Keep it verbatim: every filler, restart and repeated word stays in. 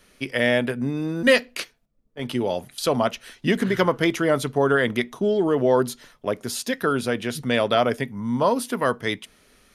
and Nick. Thank you all so much. You can become a Patreon supporter and get cool rewards like the stickers I just mailed out. I think most of our patrons